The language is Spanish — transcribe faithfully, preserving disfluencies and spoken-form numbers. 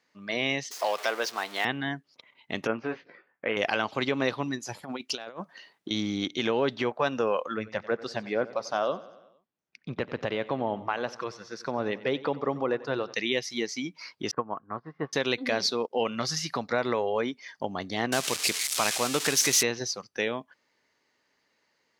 mes o tal vez mañana. Entonces, eh, a lo mejor yo me dejo un mensaje muy claro y, y luego yo cuando lo interpreto, se envió al pasado, interpretaría como malas cosas. Es como de, ve y compra un boleto de lotería así y así, y es como, no sé si hacerle Ujú. caso o no sé si comprarlo hoy o mañana, porque ¿para cuándo crees que sea ese sorteo?